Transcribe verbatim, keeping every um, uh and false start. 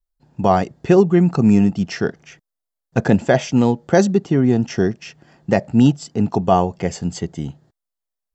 by Pilgrim Community Church, a confessional Presbyterian church that meets in Cubao, Quezon City.